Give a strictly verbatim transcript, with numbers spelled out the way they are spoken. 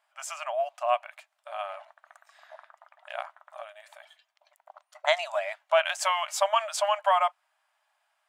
This is an old topic. Um, yeah, not a new thing. Anyway. But, so, someone someone brought up